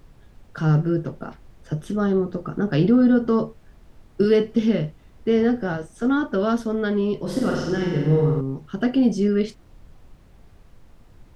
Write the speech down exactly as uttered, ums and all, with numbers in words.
カブとか、さつまいもとか、なんかいろいろと植えて、で、なんかその後はそんなにお世話しないでも、あの畑に地植えして